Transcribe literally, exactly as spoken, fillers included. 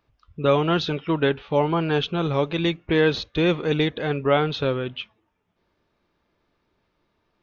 The owners included former National Hockey League players Dave Elliott and Brian Savage.